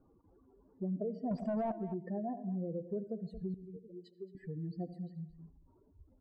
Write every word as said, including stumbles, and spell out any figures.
La empresa estaba ubicada en el aeropuerto de Springfield, en Springfield, Massachusetts.